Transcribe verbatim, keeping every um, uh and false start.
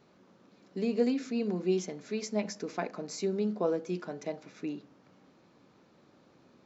legally free movies and free snacks to fight consuming quality content for free